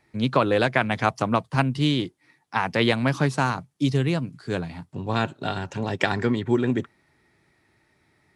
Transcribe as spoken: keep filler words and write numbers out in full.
อย่างนี้ก่อนเลยแล้วกันนะครับสำหรับท่านที่อาจจะยังไม่ค่อยทราบ Ethereum คืออะไรครับผมว่าทางรายการก็มีพูดเรื่อง Bitcoin